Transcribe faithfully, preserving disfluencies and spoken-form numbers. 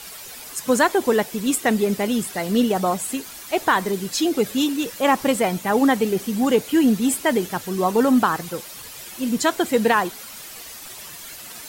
Sposato con l'attivista ambientalista Emilia Bossi, è padre di cinque figli e rappresenta una delle figure più in vista del capoluogo lombardo. Il diciotto febbraio